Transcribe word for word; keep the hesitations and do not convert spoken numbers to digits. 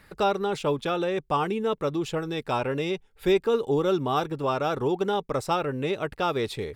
આ પ્રકારના શૌચાલય પાણીના પ્રદૂષણને કારણે ફેકલ ઓરલ માર્ગ દ્વારા રોગના પ્રસારણને અટકાવે છે.